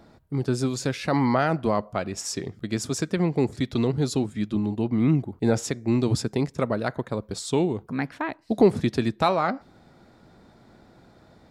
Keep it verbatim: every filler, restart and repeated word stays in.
E muitas vezes você é chamado a aparecer. Porque se você teve um conflito não resolvido no domingo e na segunda você tem que trabalhar com aquela pessoa... Como é que faz? O conflito, ele tá lá.